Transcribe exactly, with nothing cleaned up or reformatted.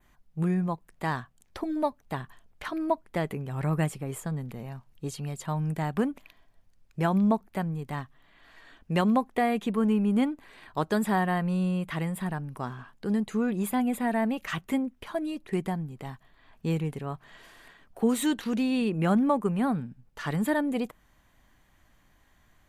물 먹다, 톡 먹다, 편 먹다 등 여러 가지가 있었는데요. 이 중에 정답은 면 먹다입니다. 면 먹다의 기본 의미는 어떤 사람이 다른 사람과 또는 둘 이상의 사람이 같은 편이 되답니다. 예를 들어 고수 둘이 면 먹으면 다른 사람들이